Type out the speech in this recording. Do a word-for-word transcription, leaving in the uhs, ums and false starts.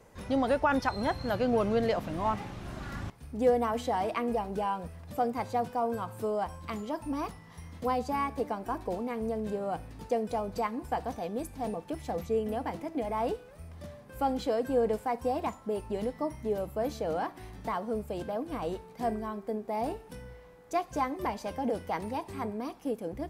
Nhưng mà cái quan trọng nhất là cái nguồn nguyên liệu phải ngon. Dừa nạo sợi ăn giòn giòn, phần thạch rau câu ngọt vừa, ăn rất mát. Ngoài ra thì còn có củ năng nhân dừa, chân trâu trắng và có thể mix thêm một chút sầu riêng nếu bạn thích nữa đấy. Phần sữa dừa được pha chế đặc biệt giữa nước cốt dừa với sữa, tạo hương vị béo ngậy, thơm ngon tinh tế. Chắc chắn bạn sẽ có được cảm giác thanh mát khi thưởng thức